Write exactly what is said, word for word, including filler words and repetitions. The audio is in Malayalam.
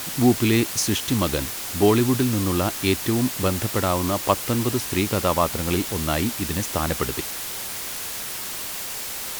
വൂപ്പിലെ സൃഷ്ടി മഗൻ ബോളിവുഡിൽ നിന്നുള്ള ഏറ്റവും ബന്ധപ്പെടാവുന്ന പത്തൊൻപത് സ്ത്രീ കഥാപാത്രങ്ങളിൽ ഒന്നായി ഇതിനെ സ്ഥാനപ്പെടുത്തി.